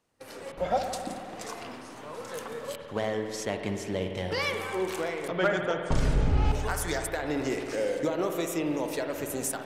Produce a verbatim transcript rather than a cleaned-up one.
Twelve seconds later. As we are standing here, uh, you are not facing north, you are not facing south.